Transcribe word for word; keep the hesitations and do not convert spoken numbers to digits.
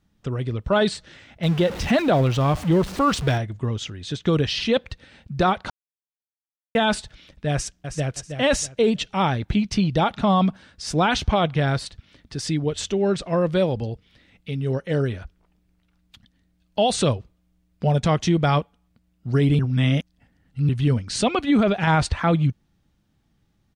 the regular price, and get ten dollars off your first bag of groceries. Just go to shipt dot com. That's, that's, that's S-H-I-P-T dot com slash podcast to see what stores are available in your area. Also, want to talk to you about rating and reviewing. Some of you have asked how you